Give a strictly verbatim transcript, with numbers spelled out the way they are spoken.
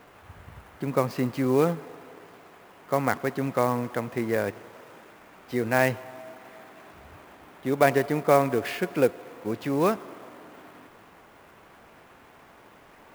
Chúng con xin Chúa có mặt với chúng con trong thời giờ chiều nay. Chúa ban cho chúng con được sức lực của Chúa